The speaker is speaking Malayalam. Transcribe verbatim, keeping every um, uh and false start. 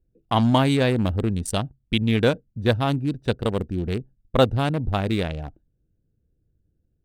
അമ്മായിയായ മെഹറുന്നിസ പിന്നീട് ജഹാംഗീർ ചക്രവർത്തിയുടെ പ്രധാന ഭാര്യയായ